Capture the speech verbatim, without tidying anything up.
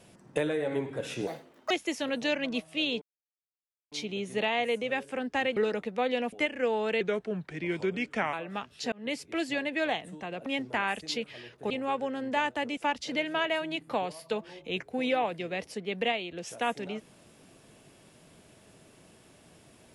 Questi sono giorni difficili. Israele deve affrontare coloro che vogliono terrore. Dopo un periodo di calma c'è un'esplosione violenta da annientarci, con di nuovo un'ondata di farci del male a ogni costo e il cui odio verso gli ebrei e lo Stato di